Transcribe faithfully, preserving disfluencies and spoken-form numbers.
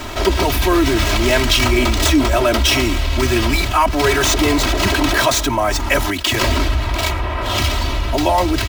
Look no further than the M G eighty-two L M G. With elite operator skins, you can customize every kill. Along with